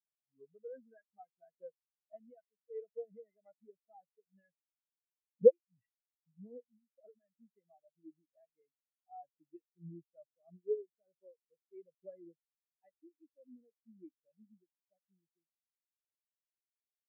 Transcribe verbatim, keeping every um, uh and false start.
But there is an Xbox back there. And you have to stay to play. Hey, I got my P S five sitting there waiting. You know what? You started nineteen came out after we beat that game uh, to get some new stuff. So I'm really excited for the state of play, which I think he said in the next few weeks. I think he's expecting this